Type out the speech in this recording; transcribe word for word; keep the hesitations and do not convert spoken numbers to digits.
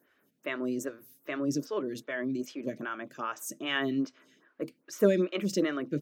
families of families of soldiers bearing these huge economic costs. And like, so I'm interested in like,